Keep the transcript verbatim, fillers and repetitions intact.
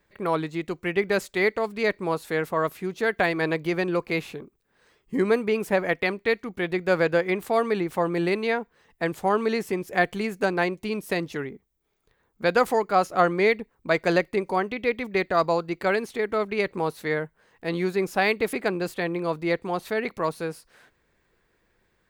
technology to predict the state of the atmosphere for a future time and a given location. Human beings have attempted to predict the weather informally for millennia and formally since at least the nineteenth century. Weather forecasts are made by collecting quantitative data about the current state of the atmosphere and using scientific understanding of the atmospheric process